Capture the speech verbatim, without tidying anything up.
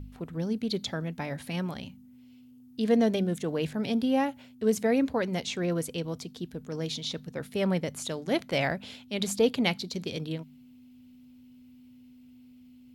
would really be determined by her family. Even though they moved away from India, it was very important that Sharia was able to keep a relationship with her family that still lived there and to stay connected to the Indian.